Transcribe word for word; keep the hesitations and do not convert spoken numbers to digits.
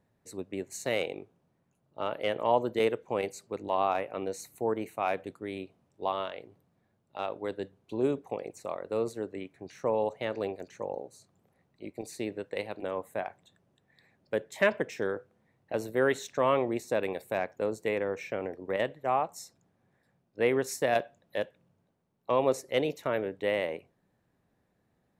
would be the same. Uh, and all the data points would lie on this forty-five degree line uh, where the blue points are. Those are the control handling controls. You can see that they have no effect. But temperature has a very strong resetting effect. Those data are shown in red dots. They reset at almost any time of day.